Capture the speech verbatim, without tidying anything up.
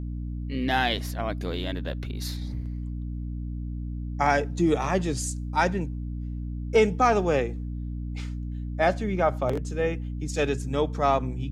Nice. I like the way you ended that piece. I, dude, I just, I've been, and by the way, after he got fired today, he said it's no problem. He